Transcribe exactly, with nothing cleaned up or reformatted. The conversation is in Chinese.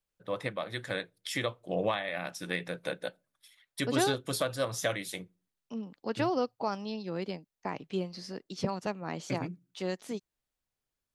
很多天吧，就可能去到国外啊之类的等等，就不是我觉得，不算这种小旅行。嗯，我觉得嗯我的观念有一点改变，就是以前我在马来西亚嗯哼，觉得自己